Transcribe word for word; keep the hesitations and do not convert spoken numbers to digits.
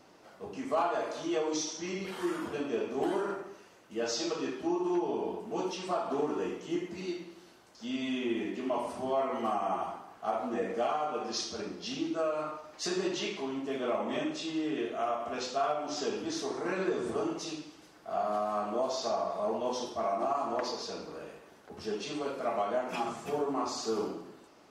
O que vale aqui é o espírito empreendedor e, acima de tudo, motivador da equipe, que de uma forma abnegada, desprendida, se dedicam integralmente a prestar um serviço relevante à nossa, ao nosso Paraná, à nossa Assembleia. O objetivo é trabalhar na formação.